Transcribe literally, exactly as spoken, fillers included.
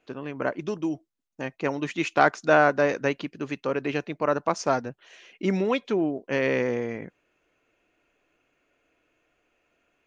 tentando lembrar, e Dudu, né, que é um dos destaques da, da, da equipe do Vitória desde a temporada passada. E muito... É...